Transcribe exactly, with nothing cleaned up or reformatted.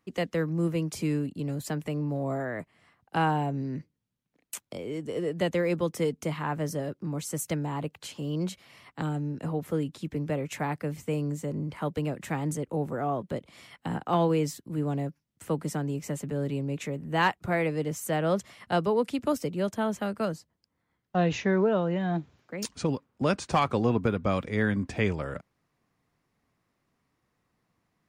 that they're moving to, you know, something more um, that they're able to to have as a more systematic change, um, hopefully keeping better track of things and helping out transit overall. But uh, always we want to focus on the accessibility and make sure that part of it is settled. Uh, but we'll keep posted. You'll tell us how it goes. I sure will, yeah. Great. So let's talk a little bit about Aaron Taylor.